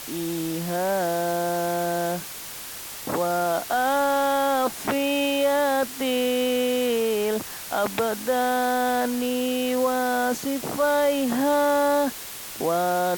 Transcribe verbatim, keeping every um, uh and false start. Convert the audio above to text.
إيها وعافية الأبدان وصفائها